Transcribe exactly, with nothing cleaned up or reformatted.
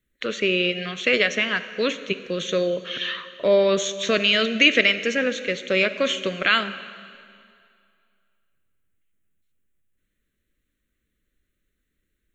y no sé, ya sean acústicos o, o sonidos diferentes a los que estoy acostumbrado.